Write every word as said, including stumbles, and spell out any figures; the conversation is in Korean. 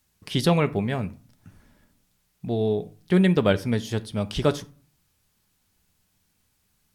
기정을 보면 뭐 띠오님도 말씀해 주셨지만 기가 죽